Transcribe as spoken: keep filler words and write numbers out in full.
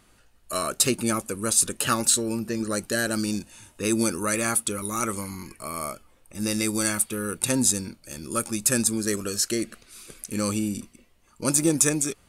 uh, taking out the rest of the council and things like that. I mean, they went right after a lot of them, uh, and then they went after Tenzin, and luckily Tenzin was able to escape. You know, he once again Tenzin